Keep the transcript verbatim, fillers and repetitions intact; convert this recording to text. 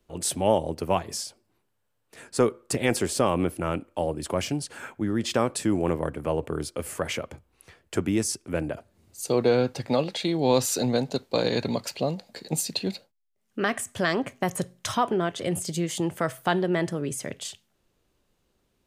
small device. So to answer some, if not all of these questions, we reached out to one of our developers of FreshUp, Tobias Wende. So the technology was invented by the Max Planck Institute? Max Planck, that's a top-notch institution for fundamental research.